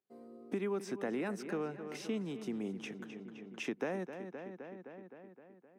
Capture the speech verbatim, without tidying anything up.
Перевод с итальянского Ксении Тименчик. Читает